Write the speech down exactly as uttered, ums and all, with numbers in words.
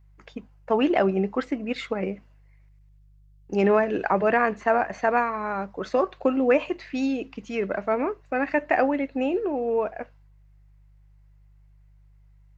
أكيد طويل قوي، يعني كورس كبير شوية. يعني هو عبارة عن سبع سبع كورسات، كل واحد فيه كتير بقى، فاهمة؟ فأنا خدت أول اتنين و